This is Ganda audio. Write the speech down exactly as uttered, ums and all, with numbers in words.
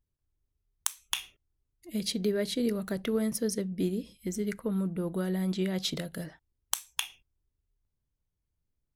Ekidiba kiri wakati w'ensozi ebbiri eziriko omuddo ogwa langi ya kiragala.